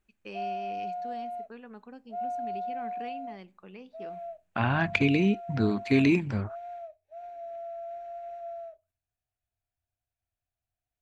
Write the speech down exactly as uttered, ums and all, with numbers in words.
Eh, estuve en ese pueblo, me acuerdo que incluso me eligieron reina del colegio. Ah, qué lindo, qué lindo.